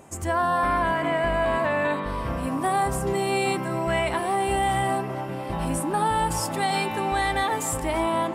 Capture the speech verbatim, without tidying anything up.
Daughter, he loves me the way I am. He's my strength when I stand.